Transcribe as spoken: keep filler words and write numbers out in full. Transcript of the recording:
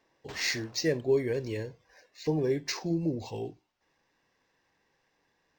始建国元年，封为初穆侯。